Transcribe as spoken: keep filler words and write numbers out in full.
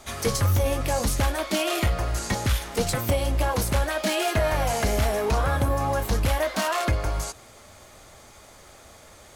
Did you think I was gonna be? Did you think I was gonna be there? One who would forget about?